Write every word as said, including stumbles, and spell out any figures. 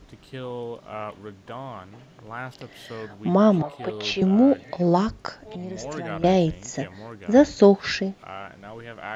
to kill uh, Radon. Last episode we Мама, killed, почему uh, лак не растворяется? Засохший.